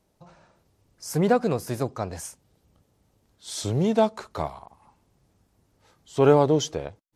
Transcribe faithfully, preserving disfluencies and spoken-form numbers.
墨田区の水族館です。墨田区か。それはどうして？